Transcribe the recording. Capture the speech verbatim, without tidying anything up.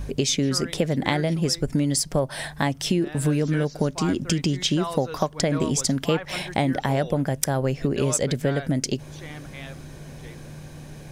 issues. Kevin Allen, he's with Municipal uh, Q Vuyomlokoti, D D G for Cocta in the Eastern Cape, and Ayabonga Tawe, who is a development